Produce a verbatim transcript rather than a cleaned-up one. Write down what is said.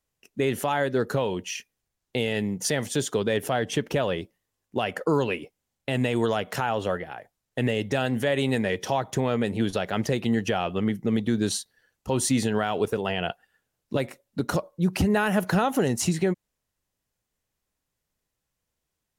they had fired their coach in San Francisco. They had fired Chip Kelly like early, and they were like, Kyle's our guy. And they had done vetting, and they had talked to him, and he was like, I'm taking your job. Let me let me do this postseason route with Atlanta. Like, the you cannot have confidence he's going to